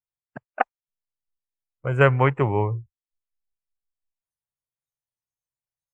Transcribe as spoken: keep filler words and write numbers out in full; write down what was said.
Mas é muito bom.